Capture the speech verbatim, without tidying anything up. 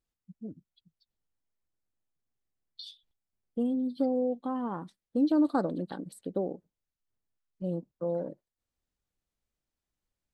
現状が、現状のカードを見たんですけど、えっと、